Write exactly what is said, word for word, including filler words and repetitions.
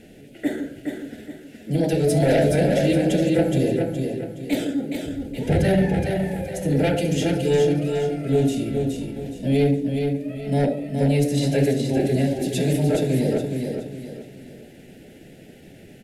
Mimo tego, co moja akcja, czyli czegoś brakuje, brakuje, brakuje. I potem, potem z tym brakiem wszystkich ludzi, ludzi. No i, no i, no, no nie jesteście tak, jak dzisiaj, tak, nie? Czegoś wam, czego nie, czego nie.